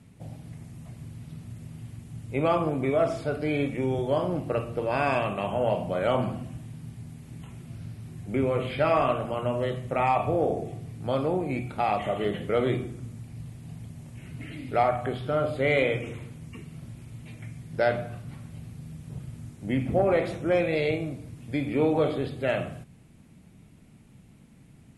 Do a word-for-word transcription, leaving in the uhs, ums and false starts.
इमं विवस्वति योगं प्रत्यवान अव्ययम् विवस्यान मनवे प्राहो मनु इखा कवे ब्रवी. Lord Krishna said that before explaining the yoga system,